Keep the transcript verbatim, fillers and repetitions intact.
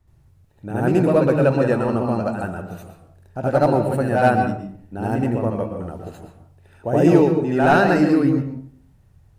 Naamini kwamba kila mmoja anaona kwamba anakufa. Hata kama ukufanya dhambi, naamini kwamba unakufa. Kwa hiyo ni laana iliyo